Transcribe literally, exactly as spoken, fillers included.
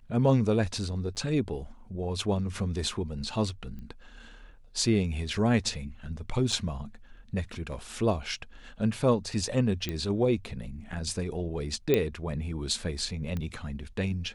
Among the letters on the table was one from this woman's husband. Seeing his writing and the postmark, Nekhludoff flushed and felt his energies awakening, as they always did when he was facing any kind of danger.